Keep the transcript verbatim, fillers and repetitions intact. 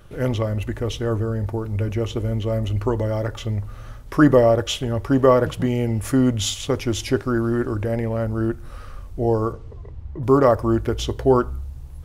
enzymes because they are very important, digestive enzymes and probiotics and prebiotics. You know, prebiotics being foods such as chicory root or dandelion root or burdock root that support